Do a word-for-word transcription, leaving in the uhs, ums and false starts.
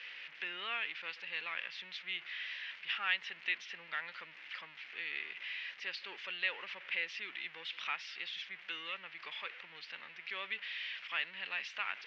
bedre i første halvleg. Jeg synes, vi, vi har en tendens til nogle gange at komme, komme øh, til at stå for lavt og for passivt i vores pres. Jeg synes, vi er bedre, når vi går højt på modstanderen. Det gjorde vi fra anden halvleg start.